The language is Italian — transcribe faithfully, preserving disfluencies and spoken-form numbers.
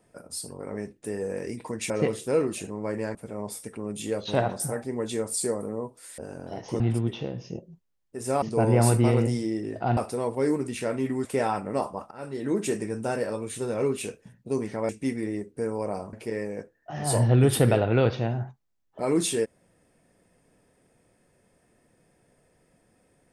Eh, sono veramente inconsci alla Sì, velocità della luce, non vai neanche per la nostra tecnologia, per la nostra anche certo. immaginazione, no? Eh, Eh, sì, di quando si luce, sì. Esatto, Parliamo si parla di di... anni. Esatto, no? Poi uno dice anni luce che hanno, no, ma anni e luce devi andare alla velocità della luce. Tu mica vai più per ora, anche, non Eh, so, la penso luce è bella che veloce, eh? la luce